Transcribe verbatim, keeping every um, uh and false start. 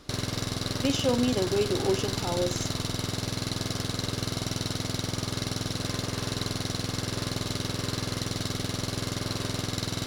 Please show me the way to Ocean Towers.